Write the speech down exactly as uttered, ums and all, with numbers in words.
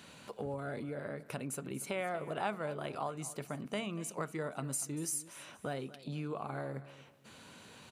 or you're cutting somebody's hair or whatever, like all these different things. Or if you're a masseuse, like you are